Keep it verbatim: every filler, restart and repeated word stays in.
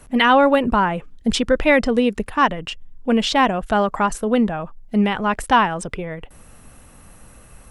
An hour went by, and she prepared to leave the cottage when a shadow fell across the window, and Matlock Styles appeared.